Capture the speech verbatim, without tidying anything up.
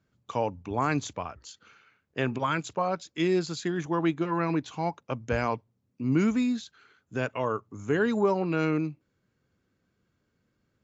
called Blind Spots. And Blind Spots is a series where we go around, we talk about movies that are very well known